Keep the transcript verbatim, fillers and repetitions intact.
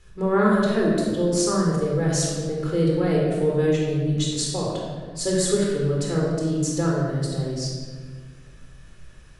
Morin had hoped that all sign of the arrest would have been cleared away before Virginie reached the spot, so swiftly were terrible deeds done in those days.